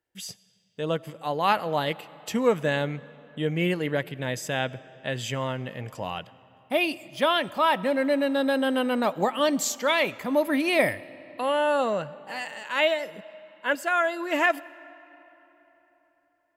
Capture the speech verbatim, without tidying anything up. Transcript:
They look a lot alike. Two of them, you immediately recognize, Seb, as Jean and Claude. Hey, Jean, Claude, no, no, no, no, no, no, no, no, no, no. We're on strike. Come over here. Oh, I, I I'm sorry, we have...